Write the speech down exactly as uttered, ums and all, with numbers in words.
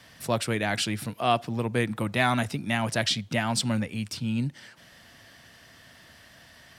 fluctuate actually from up a little bit and go down. I think now it's actually down somewhere in the eighteen.